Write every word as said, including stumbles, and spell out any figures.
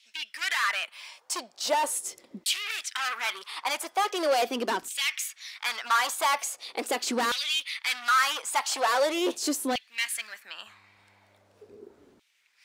Be good at it. To just do it already. And it's affecting the way I think about sex, and my sex, and sexuality, and my sexuality. It's just like messing with me.